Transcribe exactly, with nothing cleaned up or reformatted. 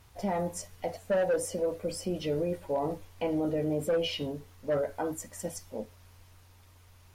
Attempts at further civil procedure reform and modernization were unsuccessful.